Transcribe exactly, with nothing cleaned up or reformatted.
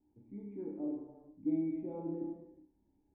the future of game shows, it's